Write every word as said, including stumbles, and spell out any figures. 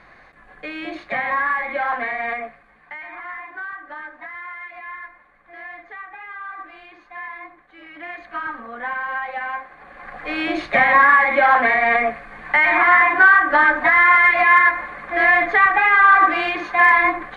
Isten áldja meg, ehhez gazdáját, töltse be az Isten csűrös kamoráját. Isten áldja meg, ehhez gazdáját, töltse be az Isten